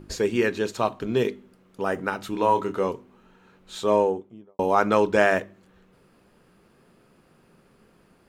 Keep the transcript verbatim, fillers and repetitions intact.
Say he had just talked to Nick like not too long ago. So, you know, I know that